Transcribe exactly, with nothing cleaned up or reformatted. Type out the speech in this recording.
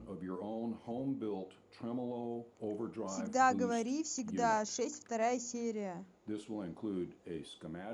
Всегда говори, всегда. шесть, вторая серия.